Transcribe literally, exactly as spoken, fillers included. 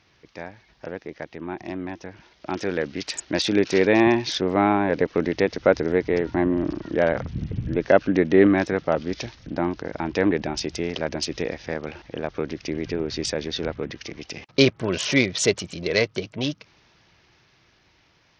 avec écartement un mètre entre les bites. Mais sur le terrain, souvent, il y a des producteurs qui peuvent trouver que même il y a le cas plus de deux mètres par bite. Donc, en termes de densité, la densité est faible. Et la productivité aussi, ça joue sur la productivité. Et pour suivre cet itinéraire technique,